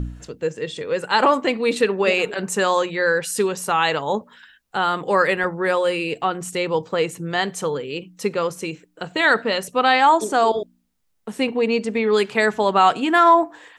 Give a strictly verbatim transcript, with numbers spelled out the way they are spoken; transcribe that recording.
That's what this issue is. I don't think we should wait yeah. until you're suicidal um, or in a really unstable place mentally to go see a therapist. But I also think we need to be really careful about, you know,